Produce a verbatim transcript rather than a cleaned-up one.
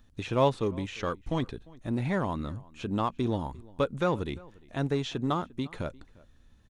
They should also be sharp-pointed, and the hair on them should not be long, but velvety, and they should not be cut.